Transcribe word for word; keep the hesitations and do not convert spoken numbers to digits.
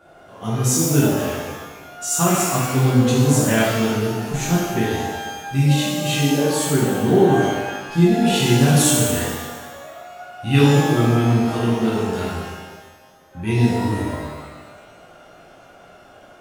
Anasıdır de, sars aklının cılız ayaklarını kuşat beni. Değişik bir şeyler söyle ne olur, yeni bir şeyler söyle. Yıllık ömrümün kalınlarından beni koru.